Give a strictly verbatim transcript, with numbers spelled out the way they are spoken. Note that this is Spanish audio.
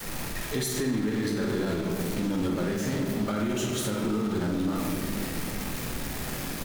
Este nivel es lateral, en donde aparecen varios obstáculos de la misma